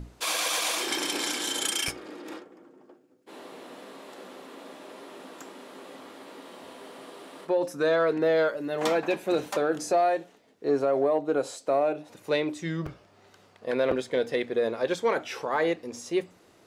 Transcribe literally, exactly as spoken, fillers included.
Bolts there and there, and then what I did for the third side is I welded a stud, the flame tube, and then I'm just going to tape it in. I just want to try it and see if